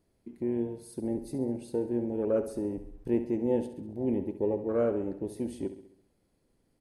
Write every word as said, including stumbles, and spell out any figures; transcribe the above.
că să menținem și să avem relații prietenești, bune, de colaborare, inclusiv și